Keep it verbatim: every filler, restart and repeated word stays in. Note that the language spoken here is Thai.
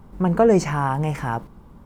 มันก็เลยช้าไงครับ